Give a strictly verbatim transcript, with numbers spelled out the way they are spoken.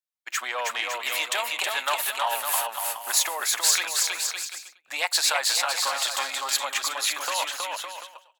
which we all need. If you don't get enough of restorative sleep, the exercise is not going to do you as much good as you thought.